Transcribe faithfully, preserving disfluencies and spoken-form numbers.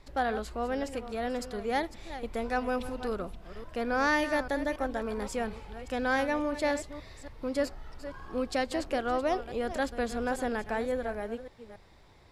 para los jóvenes que quieran estudiar y tengan buen futuro, que no haya tanta contaminación, que no haya muchas, muchos muchachos que roben y otras personas en la calle drogadictas.